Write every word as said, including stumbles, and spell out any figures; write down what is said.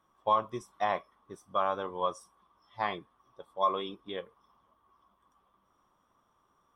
For this act his brother was hanged the following year.